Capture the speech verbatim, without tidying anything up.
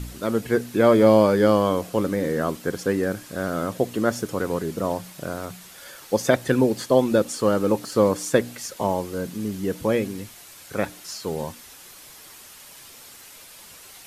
Nej, men pre- ja, ja, jag håller med i allt det du säger. Eh, hockeymässigt har det varit bra. Eh, och sett till motståndet så är väl också sex av nio poäng rätt så